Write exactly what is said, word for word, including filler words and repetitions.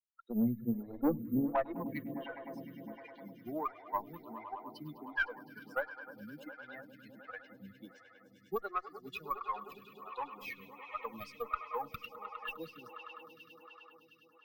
кто наигрывал его, неумолимо приближались горы, болота на его пути не помешали связать, нынче понять эти противные песни. Года назад звучало громче, потом еще, потом настолько громко, что пришлось